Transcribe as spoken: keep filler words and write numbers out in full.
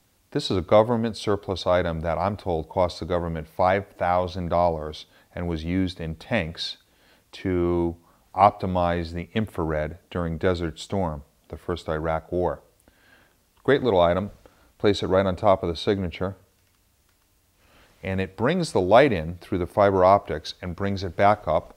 This is a government surplus item that I'm told cost the government five thousand dollars and was used in tanks to optimize the infrared during Desert Storm, the first Iraq War. Great little item. Place it right on top of the signature. And it brings the light in through the fiber optics and brings it back up